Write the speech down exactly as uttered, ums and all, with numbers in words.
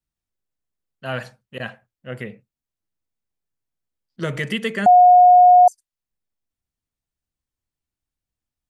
A ver, ya, ok. Lo que a ti te cansa.